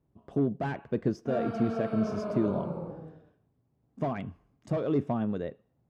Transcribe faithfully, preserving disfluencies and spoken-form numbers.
pull back because thirty-two seconds is too long. Fine. Totally fine with it.